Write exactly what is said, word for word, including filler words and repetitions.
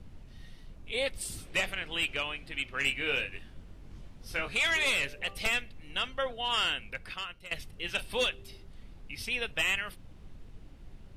It's definitely going to be pretty good. So here it is, attempt number one. The contest is afoot. You see the banner?